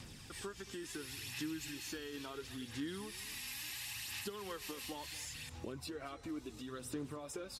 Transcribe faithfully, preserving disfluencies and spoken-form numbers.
The perfect case of do as we say, not as we do. Don't wear flip-flops. Once you're happy with the de-rusting process,